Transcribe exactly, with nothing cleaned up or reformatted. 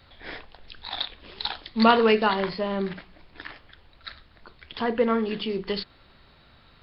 And by the way, guys, um, type in on YouTube this